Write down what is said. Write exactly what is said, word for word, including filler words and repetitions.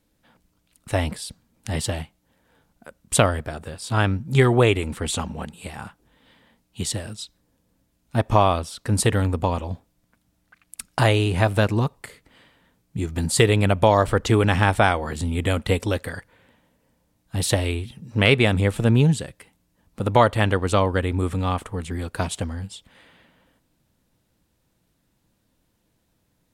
Thanks, I say. Sorry about this. I'm... You're waiting for someone, yeah, he says. I pause, considering the bottle. I have that look? You've been sitting in a bar for two and a half hours and you don't take liquor. I say, maybe I'm here for the music. But the bartender was already moving off towards real customers.